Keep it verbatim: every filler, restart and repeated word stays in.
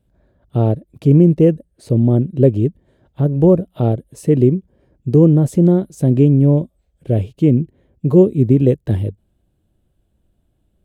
ᱟᱨ ᱠᱤᱢᱤᱱᱛᱮᱫ ᱥᱚᱢᱢᱟᱱ ᱞᱟᱹᱜᱤᱫ ᱟᱠᱵᱚᱨ ᱟᱨ ᱥᱮᱞᱤᱢ ᱫᱚ ᱱᱟᱥᱮᱱᱟᱜ ᱥᱟᱸᱜᱤᱧ ᱧᱚᱜ ᱨᱟᱹᱦᱤᱠᱤᱱ ᱜᱚᱜ ᱤᱫᱤ ᱞᱮᱫ ᱛᱟᱦᱮᱸᱫ ᱾